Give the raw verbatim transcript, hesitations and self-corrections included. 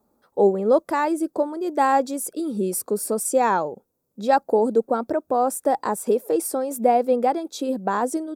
ou em locais e comunidades em risco social. De acordo com a proposta, as refeições devem garantir base nutricional